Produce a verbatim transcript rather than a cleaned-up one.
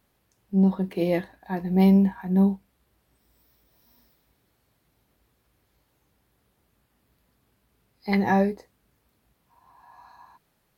Nog een keer, adem in, Hanu. En uit.